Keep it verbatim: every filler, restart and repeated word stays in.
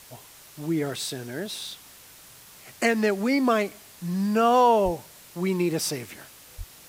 we are sinners, and that we might know we need a Savior.